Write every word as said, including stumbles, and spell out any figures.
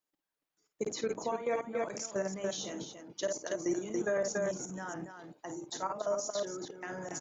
It required no explanation, just as the universe needs none, as it travels through the endless